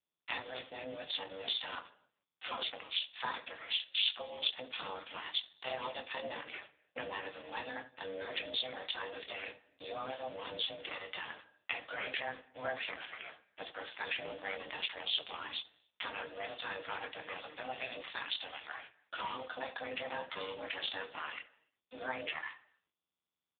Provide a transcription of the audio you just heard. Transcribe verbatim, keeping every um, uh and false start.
Everything that's in this town, hospitals, factories, schools, and power plants, they all depend on you. No matter the weather, emergency, or time of day, you are the ones who get it done. At Grainger, we're here for you with professional grade industrial supplies. Count on real-time product availability and fast delivery. Call click grainger dot com or just stop by. Grainger.